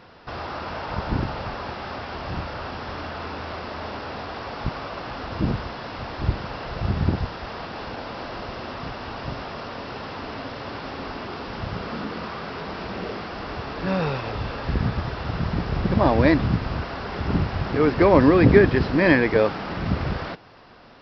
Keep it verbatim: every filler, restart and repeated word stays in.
Come on, wind. It was going really good just a minute ago.